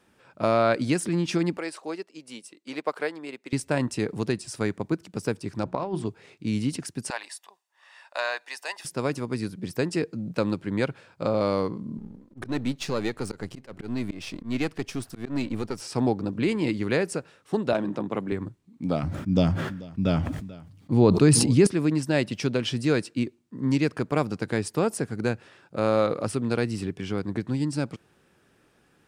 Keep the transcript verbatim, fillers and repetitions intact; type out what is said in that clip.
Если ничего не происходит, идите. Или, по крайней мере, перестаньте вот эти свои попытки, поставьте их на паузу и идите к специалисту. Перестаньте вставать в оппозицию, перестаньте, там, например, гнобить человека за какие-то определенные вещи. Нередко чувство вины и вот это само гнобление является фундаментом проблемы. Да, да, да, да, да. Вот, то есть, если вы не знаете, что дальше делать, и нередко, правда, такая ситуация, когда особенно родители переживают, они говорят, ну, я не знаю,